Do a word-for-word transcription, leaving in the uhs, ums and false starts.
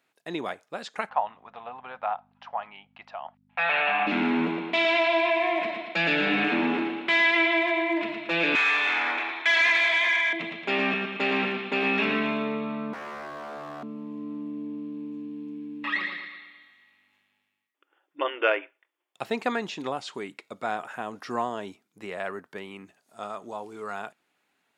Anyway, let's crack on with a little bit of that twangy guitar. Monday. I think I mentioned last week about how dry the air had been uh, while we were out.